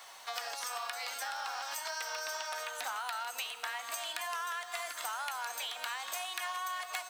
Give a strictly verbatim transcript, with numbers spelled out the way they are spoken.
स्वामी मलैनाथ स्वामी मलैनाथ